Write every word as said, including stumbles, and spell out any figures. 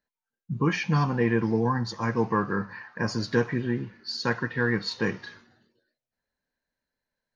Bush nominated Lorenz Eagleburger as his Deputy Secretary of State.